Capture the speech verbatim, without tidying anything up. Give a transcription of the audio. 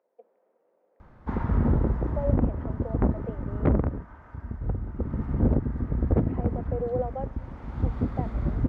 ก็ยังเห็นทำตัวปกติดีใครจะไปรู้เราก็แบบนี้